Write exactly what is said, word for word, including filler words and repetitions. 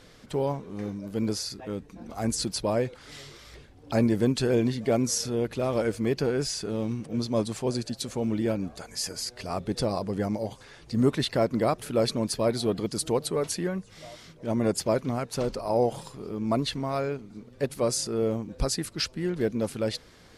Tor, wenn das eins zu zwei ein eventuell nicht ganz äh, klarer Elfmeter ist, ähm, um es mal so vorsichtig zu formulieren, dann ist das klar bitter. Aber wir haben auch die Möglichkeiten gehabt, vielleicht noch ein zweites oder drittes Tor zu erzielen. Wir haben in der zweiten Halbzeit auch äh, manchmal etwas äh, passiv gespielt. Wir hätten da vielleicht